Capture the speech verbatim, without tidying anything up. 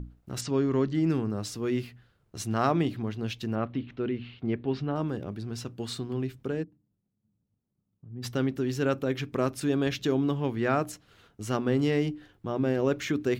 na svoju rodinu, na svojich známych, možno ešte na tých, ktorých nepoznáme, aby sme sa posunuli vpred. Miestami to vyzerá tak, že pracujeme ešte o mnoho viac za menej, máme lepšiu techniku,